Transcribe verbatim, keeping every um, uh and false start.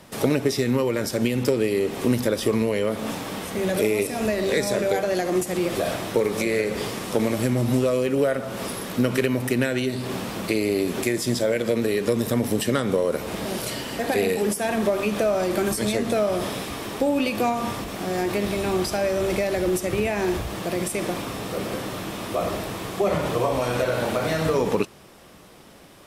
Como una especie de nuevo lanzamiento de una instalación nueva. Sí, la promoción eh, del nuevo exacto, lugar de la comisaría. Claro, porque como nos hemos mudado de lugar, no queremos que nadie eh, quede sin saber dónde, dónde estamos funcionando ahora. Es para eh, impulsar un poquito el conocimiento exacto. público, a aquel que no sabe dónde queda la comisaría, para que sepa. Bueno, bueno, lo vamos a estar acompañando por